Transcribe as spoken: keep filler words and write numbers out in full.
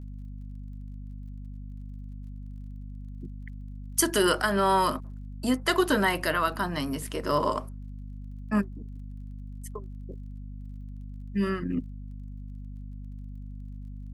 ちょっと、あの、言ったことないからわかんないんですけど、うん。そう。うん。